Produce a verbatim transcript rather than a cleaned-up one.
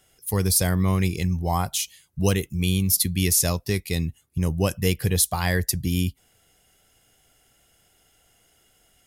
for the ceremony and watch what it means to be a Celtic and, you know, what they could aspire to be?